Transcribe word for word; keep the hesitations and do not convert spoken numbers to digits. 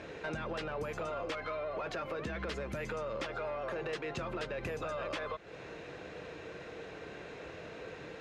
And not when I wake up, wake up. Watch out for jackals and fake up. Cut that bitch off like that cable.